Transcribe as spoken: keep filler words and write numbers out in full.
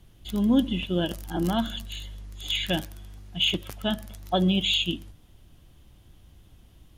Ҭемуд жәлар амахҽцша ашьапқәа ԥҟаны иршьит.